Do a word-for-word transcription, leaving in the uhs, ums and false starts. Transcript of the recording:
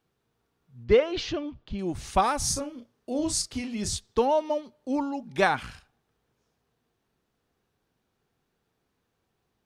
deixam que o façam os que lhes tomam o lugar.